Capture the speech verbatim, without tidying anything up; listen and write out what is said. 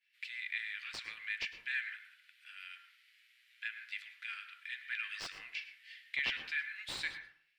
che é razoavelmente bem, uh, bem divulgado em Belo Horizonte, que já tem um certo